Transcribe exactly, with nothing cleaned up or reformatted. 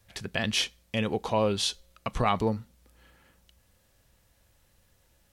to the bench, and it will cause a problem.